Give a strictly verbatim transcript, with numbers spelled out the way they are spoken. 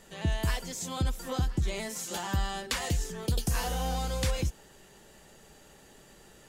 I just wanna fuck and slide. I just wanna, I don't wanna waste